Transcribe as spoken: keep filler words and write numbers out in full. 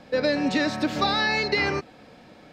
Living just to find him.